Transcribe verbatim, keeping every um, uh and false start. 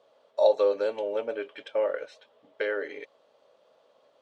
Although then a limited guitarist, Barry